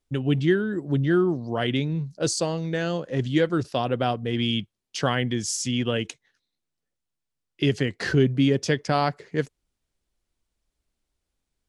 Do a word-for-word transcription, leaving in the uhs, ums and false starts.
Now, when you're when you're writing a song now, have you ever thought about maybe trying to see like if it could be a TikTok? If